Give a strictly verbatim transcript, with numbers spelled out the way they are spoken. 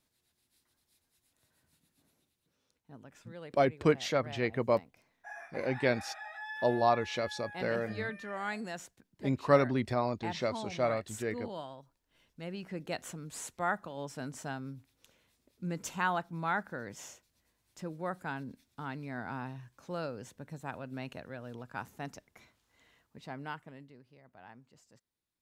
And it looks really pretty. I'd put Chef red, Jacob up against a lot of chefs up and there. If and you're drawing this incredibly talented chef, so shout out to Jacob. School, maybe you could get some sparkles and some metallic markers to work on on your uh, clothes, because that would make it really look authentic, which I'm not going to do here, but I'm just a